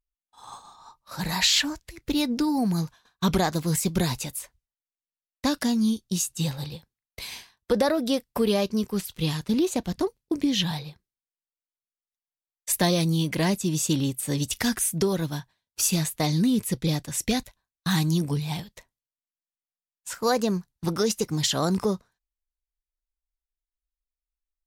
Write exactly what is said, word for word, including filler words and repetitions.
«Хорошо ты придумал», — обрадовался братец. Так они и сделали. По дороге к курятнику спрятались, а потом убежали. Стали они играть и веселиться, ведь как здорово! Все остальные цыплята спят, а они гуляют. «Сходим в гости к мышонку»,